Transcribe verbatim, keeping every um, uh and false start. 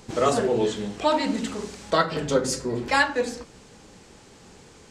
Расположені. По відлічку. Так, по чеську. Кемперську.